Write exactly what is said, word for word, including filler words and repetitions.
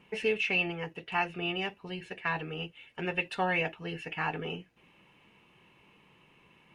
He received training at the Tasmania Police Academy and the Victoria Police Academy.